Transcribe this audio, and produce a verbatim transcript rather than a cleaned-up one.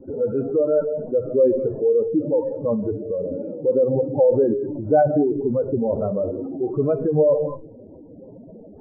دستارد دستگاه استخباراتی پاکستان دستارد و در مقابل ضعف حکومت ما نماید. حکومت ما